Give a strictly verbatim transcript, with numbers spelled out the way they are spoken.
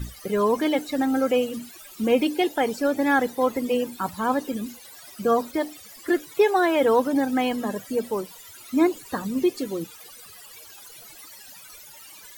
രോഗലക്ഷണങ്ങളുടെയും medical പരിശോധനാ റിപ്പോർട്ടിന്റെയും അഭാവത്തിലും doctor കൃത്യമായ രോഗനിർണയം നടത്തിയപ്പോൾ ഞാൻ സ്തംഭിച്ചുപോയി.